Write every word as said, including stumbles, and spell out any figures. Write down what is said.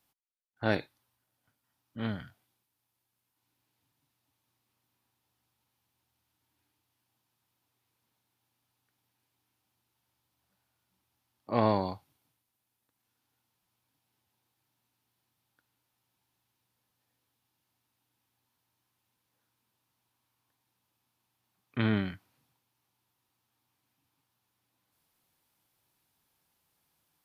はい。うん。ああ、うん。